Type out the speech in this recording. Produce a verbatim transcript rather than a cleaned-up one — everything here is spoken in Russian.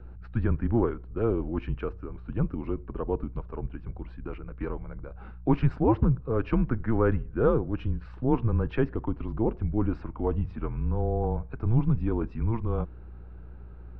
Студенты и бывают, да, очень часто там, студенты уже подрабатывают на втором-третьем курсе, даже на первом иногда. Очень сложно о чем-то говорить, да, очень сложно начать какой-то разговор, тем более с руководителем, но это нужно делать, и нужно